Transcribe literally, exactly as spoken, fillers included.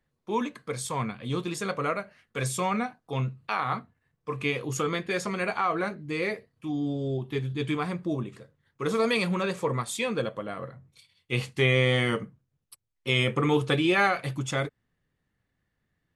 Public persona. Ellos utilizan la palabra persona con A porque usualmente de esa manera hablan de tu, de, de tu imagen pública. Por eso también es una deformación de la palabra. Este, eh, pero me gustaría escuchar